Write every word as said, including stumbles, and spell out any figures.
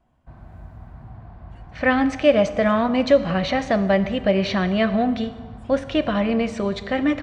France के रेस्तराओं में जो भाषा संबंधी परेशानियां होंगी, उसके बारे में सोचकर मैं